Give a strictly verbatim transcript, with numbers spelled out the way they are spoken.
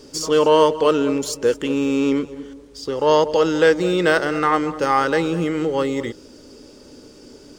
صراط المستقيم صراط الذين أنعمت عليهم غير